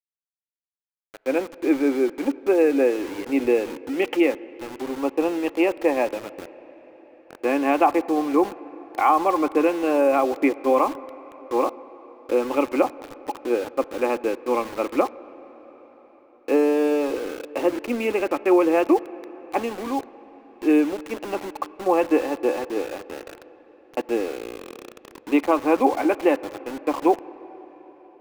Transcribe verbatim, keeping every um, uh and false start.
مثلا بالنسبة يعني المقياس، نقولوا مثلا مقياس كهذا مثلا مثلا هذا عطيتهم لهم عامر مثلا هو فيه صورة صورة مغربلة، وقت حطت على هذه الصورة المغربلة هذه الكمية اللي غتعطيوها لهادو يعني نقولوا ممكن انكم تقسموا هذا هذا هذا هذا لي كاز هادو على ثلاثة، مثلا تاخذوا